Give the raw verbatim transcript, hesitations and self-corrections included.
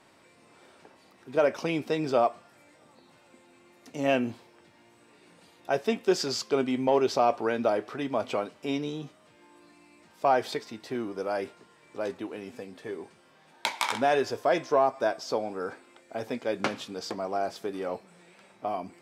We've got to clean things up. And I think this is going to be modus operandi pretty much on any five sixty-two that I that I do anything to. And that is, if I drop that cylinder, I think I'd mentioned this in my last video, um,